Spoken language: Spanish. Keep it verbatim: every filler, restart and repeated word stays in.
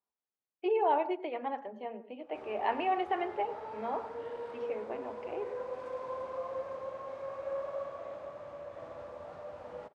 Sí, o a ver si te llama la atención. Fíjate que a mí honestamente, no. Dije: "Bueno, okey".